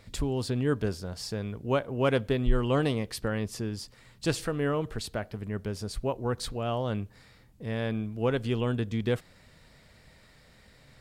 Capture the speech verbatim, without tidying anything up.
tools in your business, and what, what have been your learning experiences just from your own perspective in your business? What works well, and and what have you learned to do different?